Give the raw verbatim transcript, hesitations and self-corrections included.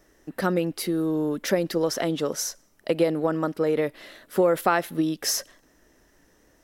coming to train to Los Angeles again one month later for five weeks.